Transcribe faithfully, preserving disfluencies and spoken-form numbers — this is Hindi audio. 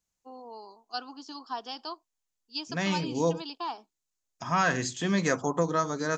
ओ, और वो किसी को खा जाए तो? ये सब नहीं तुम्हारी वो, हिस्ट्री में लिखा है? हाँ हिस्ट्री में क्या, फोटोग्राफ वगैरह